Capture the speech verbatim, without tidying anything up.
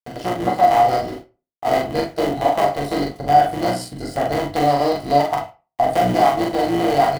انتشار الخطأ على على النت ومواقع التواصل الاجتماعي، في ناس بتستخدمه بطريقة غلط، اللي هو فن عبيط يعني